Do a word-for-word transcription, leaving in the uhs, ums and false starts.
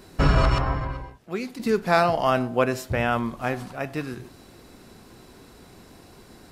We have to do a panel on what is spam. I I did it.